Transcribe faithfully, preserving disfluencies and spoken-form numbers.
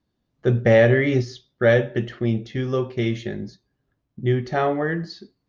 The battery is spread between two locations, Newtownwards